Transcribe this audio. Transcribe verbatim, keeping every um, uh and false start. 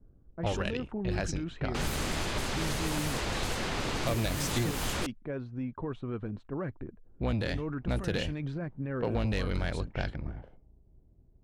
already. It hasn't gone. Of next year. Speak as the course of events directed. One day, not today, but one day we might look back and laugh.